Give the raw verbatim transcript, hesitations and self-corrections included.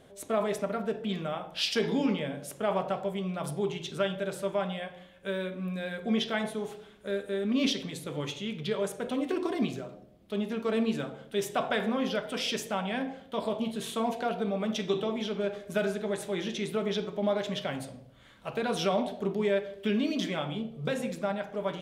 Sprawa jest naprawdę pilna, szczególnie sprawa ta powinna wzbudzić zainteresowanie y, y, u mieszkańców y, y, mniejszych miejscowości, gdzie O S P to nie tylko remiza. To nie tylko remiza. To jest ta pewność, że jak coś się stanie, to ochotnicy są w każdym momencie gotowi, żeby zaryzykować swoje życie i zdrowie, żeby pomagać mieszkańcom. A teraz rząd próbuje tylnymi drzwiami, bez ich zdania wprowadzić